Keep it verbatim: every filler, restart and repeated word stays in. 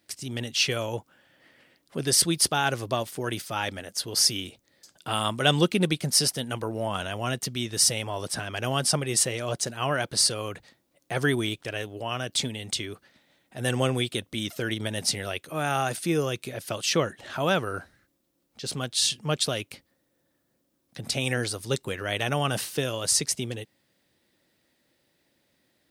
sixty-minute show with a sweet spot of about forty-five minutes. We'll see. Um, but I'm looking to be consistent, number one. I want it to be the same all the time. I don't want somebody to say, oh, it's an hour episode every week that I want to tune into. And then one week it be thirty minutes and you're like, well, I feel like I felt short. However, just much, much like containers of liquid, right? I don't want to fill a sixty minute